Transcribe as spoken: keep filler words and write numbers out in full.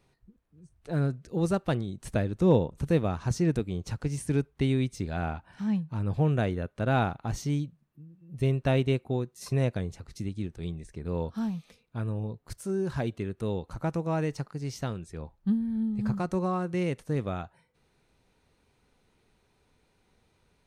あの大雑把に伝えると、例えば走るときに着地するっていう位置が、はい、あの本来だったら足全体でこうしなやかに着地できるといいんですけど、はい、あの靴履いてるとかかと側で着地しちゃうんですよ。うんうん、でかかと側で例えば